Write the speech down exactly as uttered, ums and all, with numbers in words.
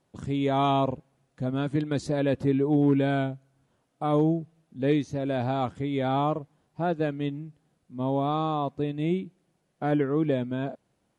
خيار كما في المسألة الأولى أو ليس لها خيار، هذا من مواطن العلماء.